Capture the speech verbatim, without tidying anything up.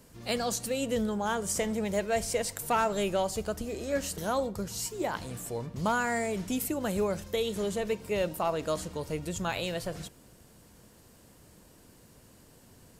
En als tweede normale sentiment hebben wij Cesc Fabregas. Ik had hier eerst Raúl Garcia in vorm, maar die viel mij heel erg tegen. Dus heb ik uh, Fabregas gekocht. Heeft dus maar één wedstrijd gespeeld.